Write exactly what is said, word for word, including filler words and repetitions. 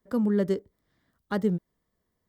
உள்ளது. அது